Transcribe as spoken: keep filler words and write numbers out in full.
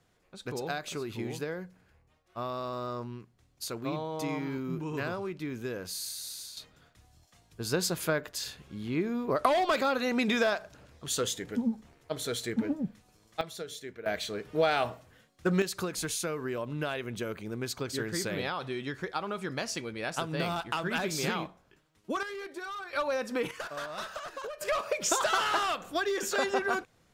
That's cool. That's actually That's cool. huge there. Um, so we um, do... Now we do this. Does this affect you? Or oh my god, I didn't mean to do that. I'm so stupid. I'm so stupid. I'm so stupid, actually. Wow. The misclicks are so real. I'm not even joking. The misclicks you're are insane. You're creeping me out, dude. You're cre I don't know if you're messing with me. That's the I'm thing. Not, you're I'm creeping actually, me out. What are you doing? Oh, wait, that's me. Uh, What's going on? Stop! What are you saying?